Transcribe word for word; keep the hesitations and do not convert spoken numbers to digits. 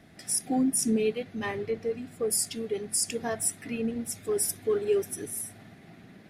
The schools made it mandatory for students to have screenings for scoliosis.